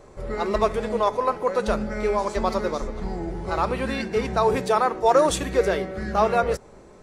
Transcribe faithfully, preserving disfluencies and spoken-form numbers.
আল্লাহ পাক যদি কোনো অকল্যাণ করতে চান কেউ আমাকে বাঁচাতে পারবে না। আর আমি যদি এই তাওহীদ জানার পরেও শিরকে যাই তাহলে আমি